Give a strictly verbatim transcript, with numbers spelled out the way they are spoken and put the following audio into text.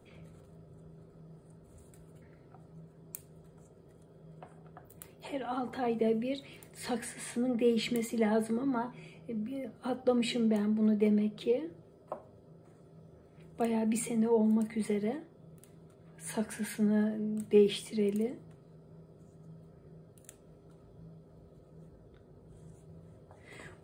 Her altı ayda bir saksısının değişmesi lazım ama bir atlamışım ben bunu demek ki. Bayağı bir sene olmak üzere saksısını değiştireli.